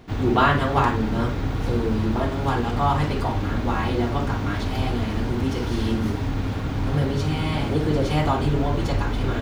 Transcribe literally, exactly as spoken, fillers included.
อยู่บ้านทั้งวันเนาะเอออยู่บ้านทั้งวันแล้วก็ให้ไปกรอกน้ำไว้แล้วก็กลับมาแช่ไงแล้วคือพี่จะกินทำไมไม่แช่นี่คือจะแช่ตอนที่รู้ว่าพี่จะกลับใช่ไหม